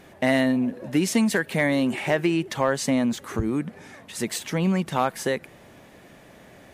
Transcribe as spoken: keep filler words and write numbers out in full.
And these things are carrying heavy tar sands crude, which is extremely toxic.